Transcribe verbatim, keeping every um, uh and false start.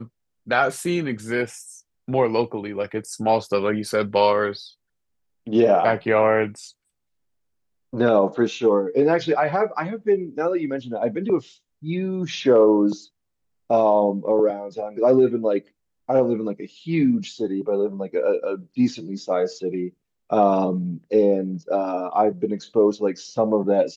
that scene exists more locally. Like it's small stuff, like you said, bars, Yeah. backyards. No, for sure. And actually, I have I have been now that you mentioned it, I've been to a few shows um around town 'cause I live in like I don't live in like a huge city, but I live in like a, a decently sized city. Um and uh I've been exposed to like some of that